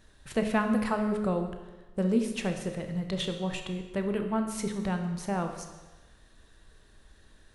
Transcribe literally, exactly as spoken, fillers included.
If they found the colour of gold, the least trace of it in a dish of wash-do, they would at once settle down themselves.